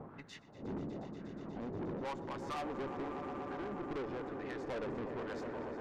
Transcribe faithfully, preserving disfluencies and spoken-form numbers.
Nós passamos a ter um grande projeto de restauração florestal.